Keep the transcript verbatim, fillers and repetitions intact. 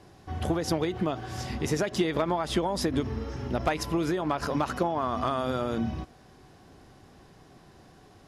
trouver son rythme, et c'est ça qui est vraiment rassurant, c'est de n'a pas explosé en, mar- en marquant un, un, un